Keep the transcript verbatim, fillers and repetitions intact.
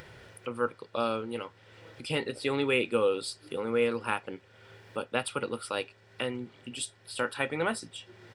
a vertical, uh, you know, you can't, it's the only way it goes, the only way it'll happen, but that's what it looks like, and you just start typing the message.